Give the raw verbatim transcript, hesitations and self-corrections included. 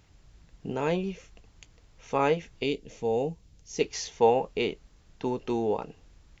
nine five eight four six four eight two two one